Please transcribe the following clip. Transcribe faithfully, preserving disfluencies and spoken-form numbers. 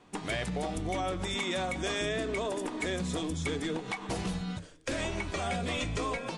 Me pongo al día de lo que sucedió tempranito.